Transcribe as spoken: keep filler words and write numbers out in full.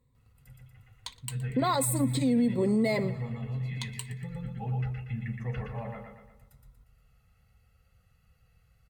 Nọọsụ nke iri bụ nne m.